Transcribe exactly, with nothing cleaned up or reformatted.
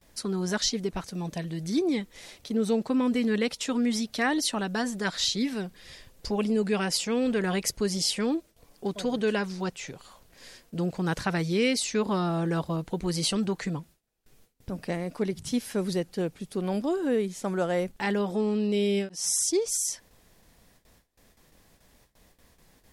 On est aux archives départementales de Digne qui nous ont commandé une lecture musicale sur la base d'archives pour l'inauguration de leur exposition autour de la voiture. Donc on a travaillé sur euh, leur proposition de documents. Donc un collectif, vous êtes plutôt nombreux, il semblerait. Alors on est six.